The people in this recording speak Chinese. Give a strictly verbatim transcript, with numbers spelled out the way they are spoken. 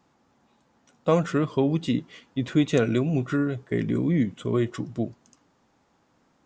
当时何无忌亦推荐刘牧之给刘裕作为主簿。